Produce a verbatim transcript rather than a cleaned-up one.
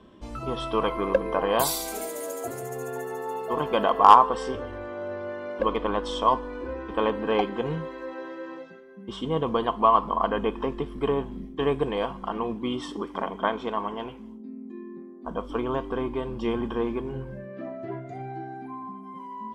Ya, sturek dulu bentar ya. Sturek gak ada apa-apa sih. Coba kita lihat shop, kita lihat dragon. Di sini ada banyak banget loh. Ada detektif dragon ya, Anubis, wih keren-keren sih namanya nih. Ada freelance dragon, jelly dragon.